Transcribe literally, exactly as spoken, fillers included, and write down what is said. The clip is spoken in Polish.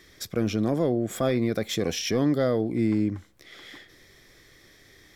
sprężynował, fajnie tak się rozciągał i